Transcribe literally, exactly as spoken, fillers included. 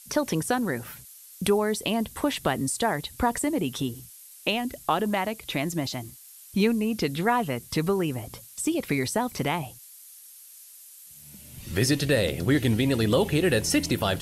tilting sunroof, doors and push-button start proximity key, and automatic transmission. You need to drive it to believe it. See it for yourself today. Visit today. We are conveniently located at sixty-five